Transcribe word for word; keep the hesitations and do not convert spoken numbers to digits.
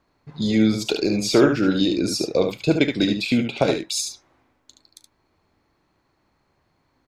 used in surgery is of typically two types.